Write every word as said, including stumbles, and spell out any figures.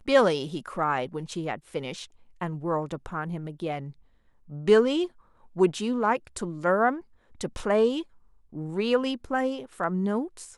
"Billy," he cried when she had finished, and whirled upon him again. "Billy, would you like to learn to play, really play from notes?"